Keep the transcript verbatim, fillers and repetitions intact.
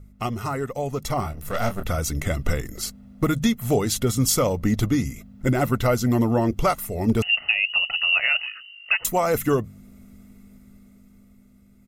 I'm hired all the time for advertising campaigns. But a deep voice doesn't sell B two B, and advertising on the wrong platform doesn't. That's why if you're a